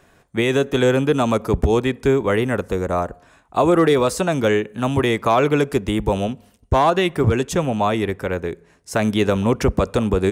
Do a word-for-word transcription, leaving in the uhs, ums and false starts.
வேதத்திலிருந்து நமக்கு போதித்து வழிநடத்துகிறார். அவருடைய வசனங்கள் நம்முடைய கால்களுக்கு தீபமும் பாதைக்கு வெளிச்சமுமாய் இருக்கிறது. சங்கீதம் நூற்று பத்தொன்பது